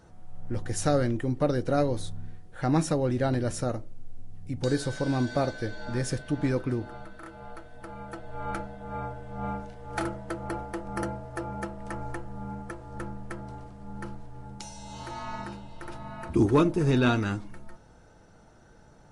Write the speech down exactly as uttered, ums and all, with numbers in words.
los que saben que un par de tragos jamás abolirán el azar, y por eso forman parte de ese estúpido club. Tus guantes de lana